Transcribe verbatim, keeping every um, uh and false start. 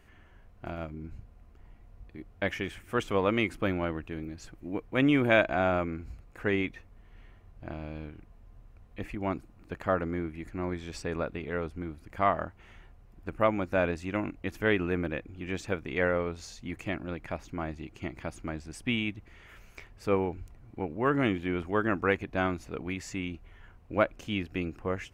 Um, actually, first of all, let me explain why we're doing this. W when you ha um, create, uh, if you want the car to move, you can always just say let the arrows move the car. The problem with that is you don't, it's very limited. You just have the arrows, you can't really customize it, you can't customize the speed. So what we're going to do is we're going to break it down so that we see what key is being pushed